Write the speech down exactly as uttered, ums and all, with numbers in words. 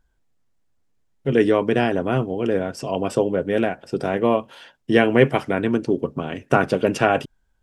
ก็เลยยอมไม่ได้แหละมั้งผมก็เลยออกมาทรงแบบนี้แหละสุดท้ายก็ยังไม่ผลักดันให้มันถูกกฎหมายต่างจากกัญชา